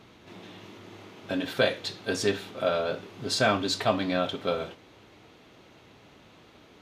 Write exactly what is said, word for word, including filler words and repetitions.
an effect as if uh, the sound is coming out of a